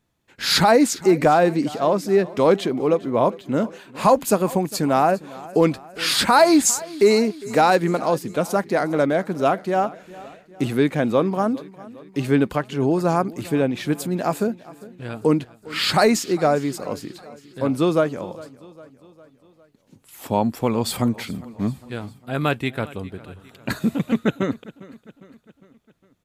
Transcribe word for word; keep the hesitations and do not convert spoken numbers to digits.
Scheißegal, wie ich aussehe, Deutsche im Urlaub überhaupt, ne? Hauptsache funktional und scheißegal, wie man aussieht. Das sagt ja Angela Merkel, sagt ja, ich will keinen Sonnenbrand, ich will eine praktische Hose haben, ich will da nicht schwitzen wie ein Affe ja. und scheißegal, wie es aussieht. Ja. Und so sah ich auch aus. Form voll aus Function. Ne? Ja, einmal Decathlon bitte.